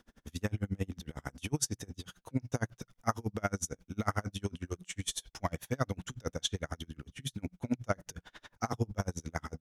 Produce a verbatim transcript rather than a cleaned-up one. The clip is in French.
via le mail de la radio, c'est-à-dire contact arobase laradiodulotus point fr, donc tout attaché la radio du lotus, donc contact arobase